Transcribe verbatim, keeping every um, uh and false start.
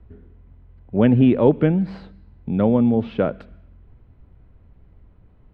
When he opens, no one will shut.